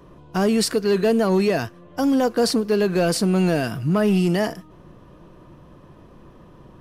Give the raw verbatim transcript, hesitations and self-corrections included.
Ayos ka talaga, Naoya. Ang lakas mo talaga sa mga mahina.